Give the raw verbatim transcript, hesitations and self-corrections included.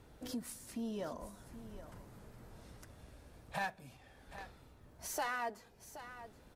make you feel? Happy. Sad. Sad.